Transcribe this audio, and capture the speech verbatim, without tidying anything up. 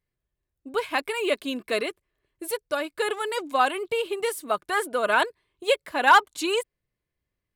بہٕ ہیٚکہٕ نہٕ یقین کٔرتھ ز تۄہہ کوٚروٕ نہٕ وارنٹی ہٕنٛدس وقتس دوران یہ خراب چیز۔